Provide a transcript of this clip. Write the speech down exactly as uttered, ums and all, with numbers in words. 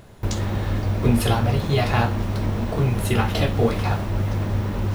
คุณศิระไม่ได้เฮียครับคุณศิระแค่ป่วยครับ